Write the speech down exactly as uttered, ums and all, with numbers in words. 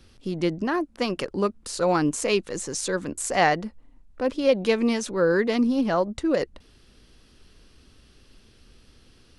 He did not think it looked so unsafe as his servant said, but he had given his word and he held to it.